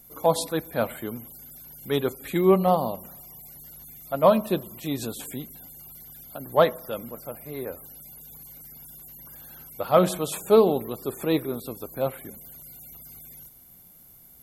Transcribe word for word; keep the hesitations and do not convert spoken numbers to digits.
costly perfume made of pure nard, anointed Jesus' feet, and wiped them with her hair. The house was filled with the fragrance of the perfume.